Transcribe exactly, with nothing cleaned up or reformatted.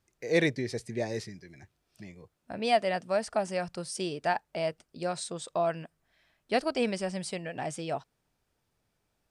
erityisesti vielä esiintyminen. Niin kuin. Mä mietin, että voisiko se johtua siitä, että jos sus on, jotkut ihmiset on esimerkiksi synnynnäisiä jo.